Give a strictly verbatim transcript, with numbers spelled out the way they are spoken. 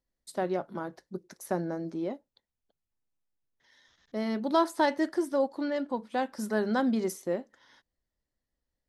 İşler yapma artık bıktık senden diye. Ee, bu laf saydığı kız da okulun en popüler kızlarından birisi.